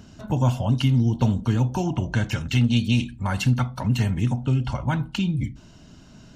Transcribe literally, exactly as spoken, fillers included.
嗰個罕見互動具有高度嘅象徵意義，賴清德感謝美國對台灣堅決